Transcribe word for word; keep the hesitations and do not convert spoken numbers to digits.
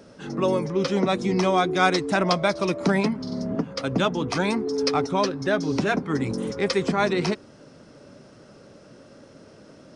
Blowing blue dream like you know I got it. Tatted my back color cream. A double dream. I call it double jeopardy. If they try to hit